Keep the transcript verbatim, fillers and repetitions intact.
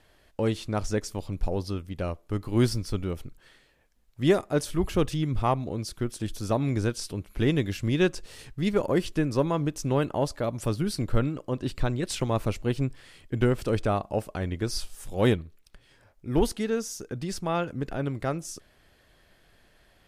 euch nach sechs Wochen Pause wieder begrüßen zu dürfen. Wir als Flugshow-Team haben uns kürzlich zusammengesetzt und Pläne geschmiedet, wie wir euch den Sommer mit neuen Ausgaben versüßen können, und ich kann jetzt schon mal versprechen, ihr dürft euch da auf einiges freuen. Los geht es diesmal mit einem ganz